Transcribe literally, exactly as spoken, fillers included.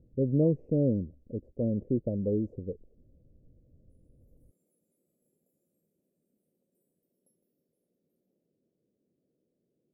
They've no shame, explained Trifon Borisovich.